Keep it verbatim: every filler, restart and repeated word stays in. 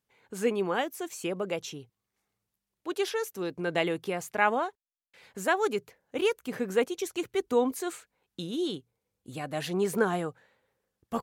занимаются все богачи. Путешествуют на далекие острова, заводят редких экзотических питомцев и, я даже не знаю,